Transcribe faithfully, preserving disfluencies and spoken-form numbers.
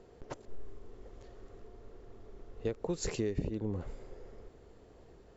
якутские фильмы